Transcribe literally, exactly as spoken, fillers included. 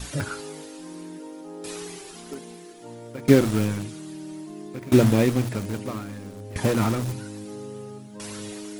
فاكر فاكر لما ايمن كان بيطلع يحيي العلم.